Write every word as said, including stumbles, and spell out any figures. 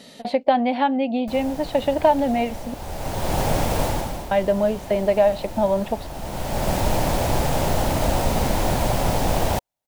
Gerçekten ne hem ne giyeceğimizi şaşırdık hem de mevsim ayda mayıs ayında gerçekten havanın çok